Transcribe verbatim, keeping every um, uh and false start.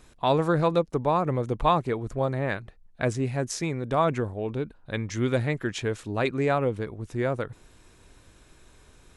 Oliver held up the bottom of the pocket with one hand, as he had seen the Dodger hold it, and drew the handkerchief lightly out of it with the other.